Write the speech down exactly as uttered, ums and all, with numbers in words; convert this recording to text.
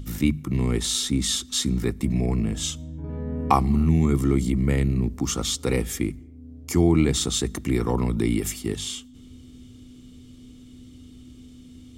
δείπνο εσείς συνδετημόνες, αμνού ευλογημένου που σας τρέφει κι όλες σας εκπληρώνονται οι ευχές.